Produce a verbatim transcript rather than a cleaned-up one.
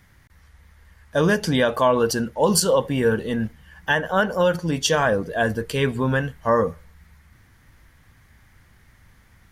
Eletlia Carleton also appeared in "An Unearthly Child" as the cave woman Her.